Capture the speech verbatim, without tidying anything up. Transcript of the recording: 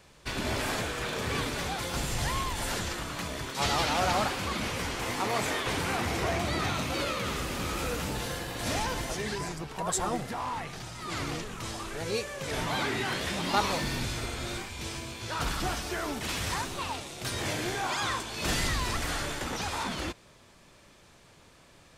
Ahora, ahora, ahora, ahora. Vamos. ¿Qué ha pasado? Ven aquí. Vamos.